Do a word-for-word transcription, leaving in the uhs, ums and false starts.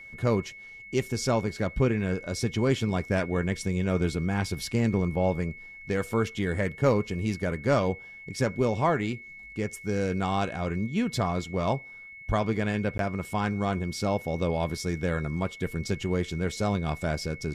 coach if the Celtics got put in a, a situation like that where next thing you know there's a massive scandal involving their first-year head coach and he's got to go, except Will Hardy gets the nod out in Utah as well. Probably going to end up having a fine run himself, although obviously they're in a much different situation. They're selling off assets, as